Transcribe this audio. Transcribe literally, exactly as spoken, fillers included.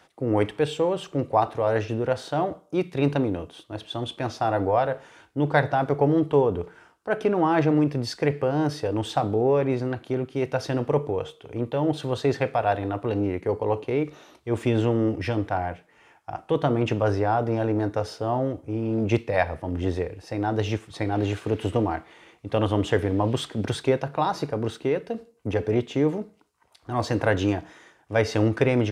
com oito pessoas, com quatro horas de duração e trinta minutos. Nós precisamos pensar agora no cardápio como um todo, para que não haja muita discrepância nos sabores e naquilo que está sendo proposto. Então, se vocês repararem na planilha que eu coloquei, eu fiz um jantar ah, totalmente baseado em alimentação em, de terra, vamos dizer, sem nada, de, sem nada de frutos do mar. Então nós vamos servir uma brusqueta clássica, brusqueta de aperitivo. A nossa entradinha vai ser um creme de